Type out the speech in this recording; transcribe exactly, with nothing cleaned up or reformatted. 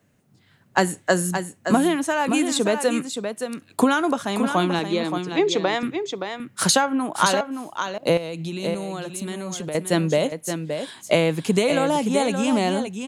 אז, אז, אז, מה שאני מנסה להגיד זה שבעצם, שבעצם, כולנו בחיים יכולים להגיע למצבים שבהם, שבהם, חשבנו, חשבנו, גילינו על עצמנו שבעצם ב', וכדי לא להגיע לגימל,